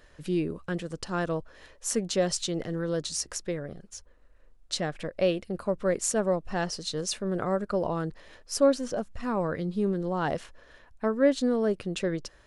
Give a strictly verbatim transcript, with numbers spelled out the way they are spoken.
Review under the title Suggestion and Religious Experience. Chapter eight incorporates several passages from an article on Sources of Power in Human Life, originally contributed